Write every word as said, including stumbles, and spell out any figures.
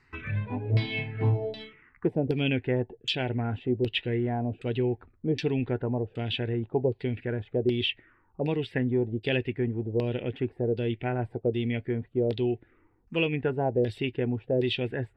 Köszöntöm Önöket, Sármási Bocskai János vagyok. Műsorunkat a Marosvásárhelyi Kobak Könyvkereskedés, a Marosszentgyörgyi Keleti Könyvudvar, a Csíkszeredai Pál Akadémia könyvkiadó, valamint az Ábel Székelymustád és az